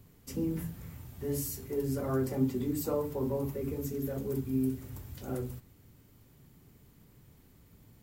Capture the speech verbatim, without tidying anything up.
This is our attempt to do so for both vacancies that would be uh,